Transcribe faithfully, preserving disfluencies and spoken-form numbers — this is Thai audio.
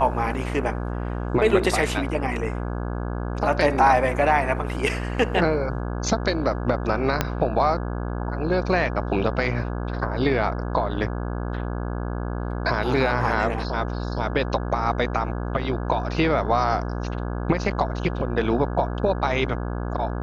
ออกมานี่คือแบบไม่รู้จะใช้ชีวิตยังไงเลยเราตายตายไปก็ได้นะบางทีเออถ้าเป็นแบบแบบนั้นนะผมว่าทางเลือกแรกกับผมจะไปหาเรือก่อนเลยหาเรือหาหาหาเบ็ดตกปลาไปตามไปอยู่เกาะที่แบบว่าไม่ใช่เกาะที่คนจะรู้แบบเกาะทั่วไปแบบเกาะ